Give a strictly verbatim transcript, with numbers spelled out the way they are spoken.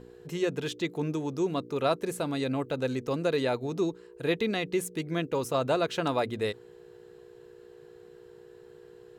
ಧಿಯ ದೃಷ್ಟಿ ಕುಂದುವುದು ಮತ್ತು ರಾತ್ರಿ ಸಮಯ ನೋಟದಲ್ಲಿ ತೊಂದರೆಯಾಗುವುದು ರೆಟಿನೈಟಿಸ್ ಪಿಗ್ಮೆಂಟೋಸಾದ ಲಕ್ಷಣವಾಗಿದೆ.